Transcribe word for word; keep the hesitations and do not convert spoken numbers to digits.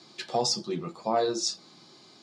It possibly requires